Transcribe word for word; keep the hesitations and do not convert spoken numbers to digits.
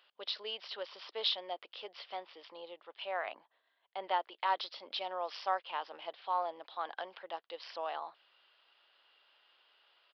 which leads to a suspicion that the kids' fences needed repairing, and that the Adjutant General's sarcasm had fallen upon unproductive soil.